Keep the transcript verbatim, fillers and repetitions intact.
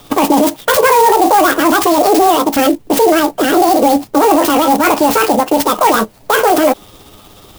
Fascinating. I thought a little bit before that. I was actually an engineer at the time, received my uh, M B A degree, and one of the books I read was Robert Kiyosaki's book, Rich Dad Poor Dad. That's one time.